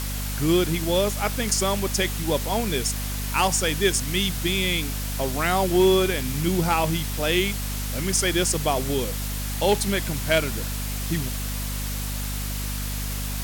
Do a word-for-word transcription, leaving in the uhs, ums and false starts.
good he was. I think some would take you up on this. I'll say this, me being around Wood and knew how he played, let me say this about Wood. Ultimate competitor. He